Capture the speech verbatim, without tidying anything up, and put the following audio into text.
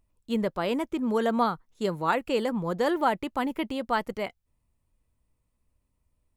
இந்த பயணத்தின் மூலமா என் வாழ்க்கையில முதல் வாட்டி பனிக்கட்டிய பாத்துட்டேன்.